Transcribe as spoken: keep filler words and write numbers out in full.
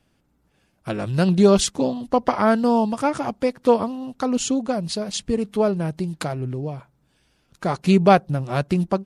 Alam ng Diyos kung papaano makakaapekto ang kalusugan sa spiritual nating kaluluwa. Kaakibat ng ating pag